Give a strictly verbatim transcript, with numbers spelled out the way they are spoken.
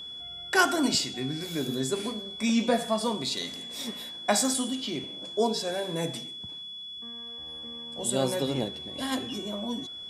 Qadın işidir, bildirdiniz. Bu qeybət fazon bir şeydir. Əsas odur ki, o sənə nə deyir? Yazdığı nə demək istəyir?